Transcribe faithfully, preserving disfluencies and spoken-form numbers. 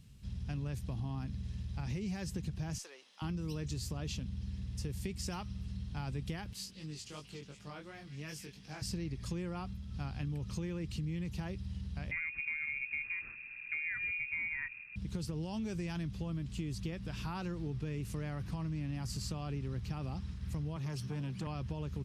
and left behind. Uh, he has the capacity under the legislation to fix up uh, the gaps in this JobKeeper program. He has the capacity to clear up uh, and more clearly communicate. Uh, because the longer the unemployment queues get, the harder it will be for our economy and our society to recover from what has been a diabolical